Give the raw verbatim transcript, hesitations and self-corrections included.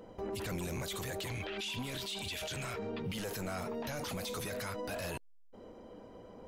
i Kamilem Maćkowiakiem. Śmierć i dziewczyna. Bilety na teatr maćkowiaka kropka pe el.